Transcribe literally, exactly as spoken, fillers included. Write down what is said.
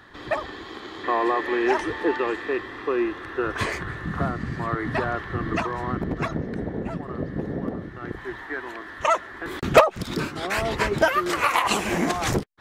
Oh, lovely. As, as I said, please uh, pass my regards on to Brian. Uh, one of, one of nature's gentlemen.